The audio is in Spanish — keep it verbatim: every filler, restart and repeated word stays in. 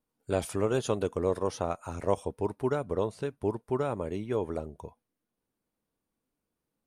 Las flores son de color rosa a rojo púrpura, bronce, púrpura, amarillo o blanco.